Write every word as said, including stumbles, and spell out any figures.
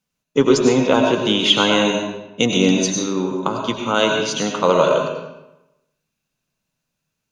It was named after the Cheyenne Indians who occupied eastern Colorado.